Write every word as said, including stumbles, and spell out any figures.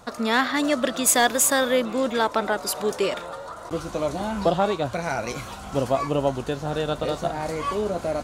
hanya berkisar seribu delapan ratus butir. Produksi telurnya per hari kah? Per hari. Berapa berapa butir sehari rata-rata? Sehari itu rata-rata